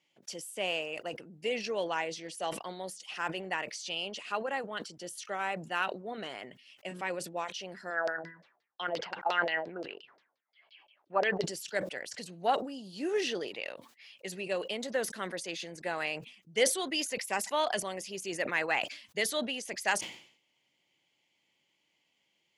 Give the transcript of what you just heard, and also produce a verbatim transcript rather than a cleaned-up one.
to say, like, visualize yourself almost having that exchange. How would I want to describe that woman if I was watching her on a, on a movie? What are the descriptors? Because what we usually do is we go into those conversations going, this will be successful as long as he sees it my way. This will be successful